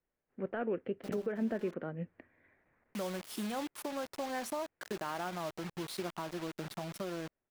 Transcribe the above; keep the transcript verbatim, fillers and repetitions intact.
뭐 따로 이렇게 기록을 한다기보다는. 너는 기념품을 통해서 그 나라나 어떤 도시가 가지고 있던 정서를